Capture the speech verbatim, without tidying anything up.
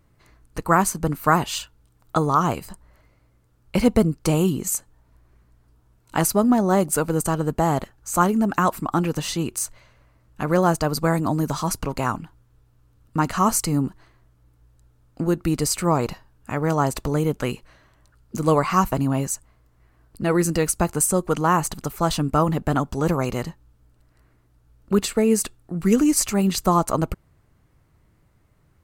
The grass had been fresh, alive. It had been days. I swung my legs over the side of the bed, sliding them out from under the sheets. I realized I was wearing only the hospital gown. My costume would be destroyed, I realized belatedly. The lower half, anyways. No reason to expect the silk would last if the flesh and bone had been obliterated. Which raised really strange thoughts on the